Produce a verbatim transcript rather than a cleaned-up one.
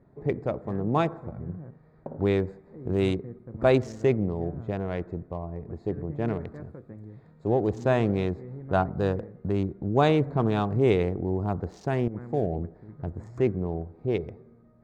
picked up from the microphone with the base signal generated by the signal generator. So what we're saying is that the, the wave coming out here will have the same form as the signal here.